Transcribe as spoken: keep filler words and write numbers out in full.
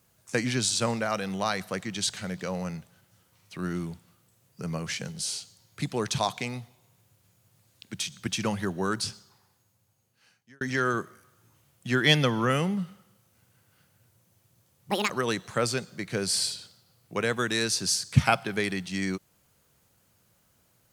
That you're just zoned out in life, like you're just kind of going through the motions. People are talking, but you, but you don't hear words. You're, you're, you're in the room, but you're not really present because whatever it is has captivated you.